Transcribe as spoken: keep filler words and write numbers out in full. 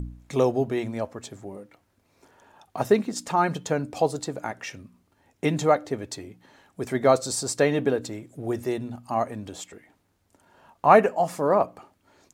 global being the operative word. I think it's time to turn positive action into activity with regards to sustainability within our industry. I'd offer up